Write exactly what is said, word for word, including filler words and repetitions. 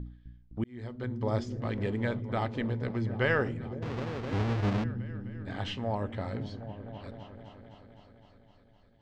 We have been blessed by getting a document that was buried. National Archives.